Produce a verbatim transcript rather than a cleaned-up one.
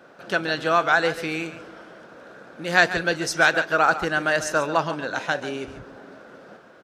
كم من الجواب عليه في نهاية المجلس بعد قراءتنا ما يسر الله من الأحاديث.